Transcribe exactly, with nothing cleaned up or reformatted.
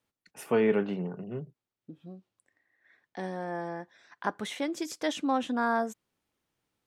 Swojej rodzinie. Mhm. Mhm. Eee, a poświęcić też można z